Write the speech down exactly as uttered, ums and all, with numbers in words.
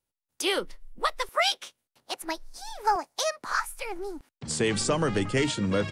Dude, what the freak? It's my evil imposter me. Save summer vacation with